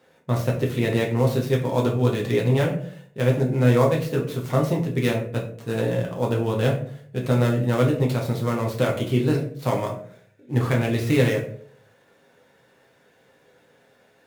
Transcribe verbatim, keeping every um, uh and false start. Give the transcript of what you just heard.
Man sätter fler diagnoser, ser på A D H D-utredningar. Jag vet inte, när jag växte upp så fanns inte begreppet A D H D. Utan när jag var liten i klassen så var det någon stökig kille, sa man. Nu generaliserar jag.